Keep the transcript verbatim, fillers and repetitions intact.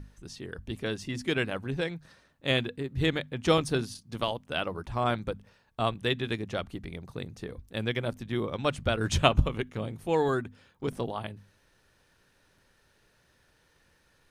this year because he's good at everything. And it, him Jones has developed that over time, but um, they did a good job keeping him clean too. And they're going to have to do a much better job of it going forward with the line.